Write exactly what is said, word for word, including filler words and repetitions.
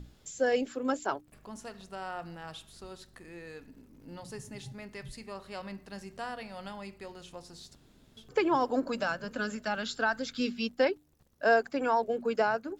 essa informação. Que conselhos dá às pessoas que, não sei se neste momento é possível realmente transitarem ou não aí pelas vossas estradas? Tenham algum cuidado a transitar as estradas, que evitem, uh, que tenham algum cuidado